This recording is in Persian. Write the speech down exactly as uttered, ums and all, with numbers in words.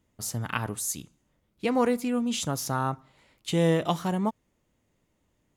مراسم عروسی. یه موردی رو میشناسم که آخر ما